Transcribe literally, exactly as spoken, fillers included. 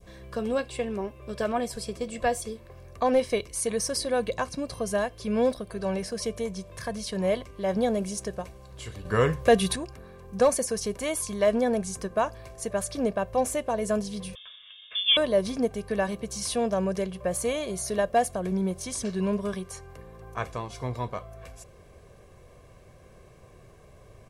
comme nous actuellement, notamment les sociétés du passé. En effet, c'est le sociologue Hartmut Rosa qui montre que dans les sociétés dites traditionnelles, l'avenir n'existe pas. Tu rigoles ? Pas du tout. Dans ces sociétés, si l'avenir n'existe pas, c'est parce qu'il n'est pas pensé par les individus. La vie n'était que la répétition d'un modèle du passé, et cela passe par le mimétisme de nombreux rites. Attends, je comprends pas.